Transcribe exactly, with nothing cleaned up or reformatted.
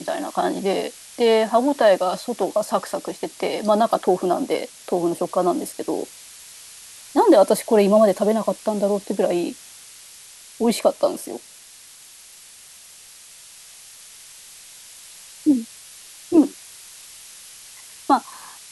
みたいな感じで、で歯ごたえが外がサクサクしてて、まあ中豆腐なんで豆腐の食感なんですけど、なんで私これ今まで食べなかったんだろうってぐらい美味しかったんですよ。うん。うん。まあ